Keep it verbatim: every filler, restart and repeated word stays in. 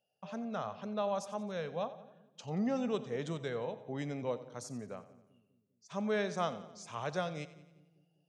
한나, 한나와 사무엘과 정면으로 대조되어 보이는 것 같습니다. 사무엘상 사 장이